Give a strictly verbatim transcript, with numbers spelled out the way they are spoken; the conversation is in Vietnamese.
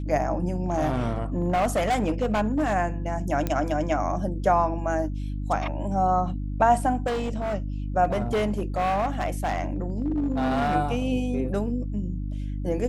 gạo, nhưng mà À, nó sẽ là những cái bánh mà à, nhỏ nhỏ nhỏ nhỏ hình tròn mà khoảng uh, ba xăng ti thôi, và bên à, trên thì có hải sản, đúng những à, ok. cái đúng ừ, những cái